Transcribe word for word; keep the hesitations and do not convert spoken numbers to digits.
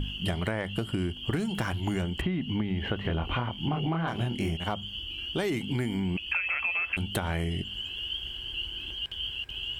อย่างแรกก็คือเรื่องการเมืองที่มีเสถียรภาพมากๆนั่นเองนะครับและอีกหนึ่งสนใจ